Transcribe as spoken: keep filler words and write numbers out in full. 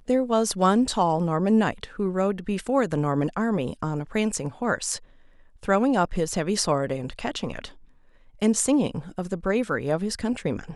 There was one tall Norman knight who rode before the Norman army on a prancing horse, throwing up his heavy sword and catching it, and singing of the bravery of his countrymen.